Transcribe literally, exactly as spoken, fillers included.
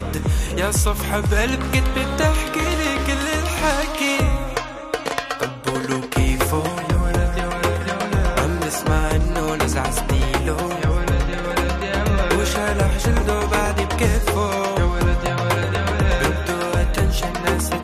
يا صفحة بقلب كتبي بتحكي لي كل الحكي. طب قولوا كيفو عم نسمع انه نزع ستيلو وشالح جلده بعد بكيفو.